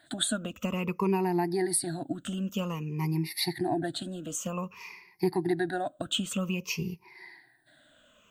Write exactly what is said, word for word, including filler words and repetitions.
Způsoby, které dokonale ladily s jeho útlým tělem, na němž všechno oblečení viselo, jako kdyby bylo o číslo větší.